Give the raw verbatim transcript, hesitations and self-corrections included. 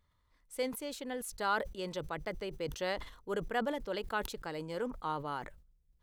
Sensational star என்ற பட்டத்தைப் பெற்ற ஒரு பிரபல தொலைக்காட்சி கலைஞரும் ஆவார்.